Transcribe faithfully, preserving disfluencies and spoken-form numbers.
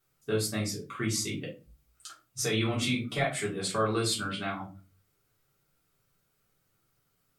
those things that precede it. So you want you to capture this for our listeners now.